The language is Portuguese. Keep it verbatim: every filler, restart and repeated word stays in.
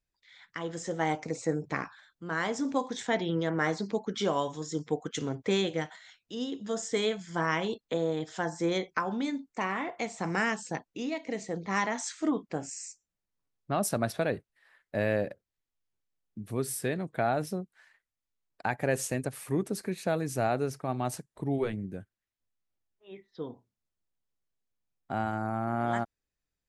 Aí você vai acrescentar mais um pouco de farinha, mais um pouco de ovos e um pouco de manteiga, e você vai, eh, fazer aumentar essa massa e acrescentar as frutas. Nossa, mas peraí. É, você, no caso, acrescenta frutas cristalizadas com a massa crua ainda. Isso. Ah,